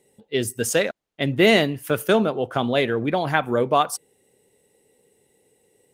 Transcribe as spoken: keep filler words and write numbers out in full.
is the sale. And then fulfillment will come later. We don't have robots